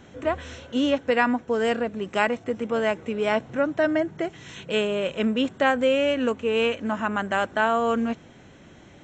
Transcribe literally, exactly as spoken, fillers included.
y esperamos poder replicar este tipo de actividades prontamente eh, en vista de lo que nos ha mandatado nuestro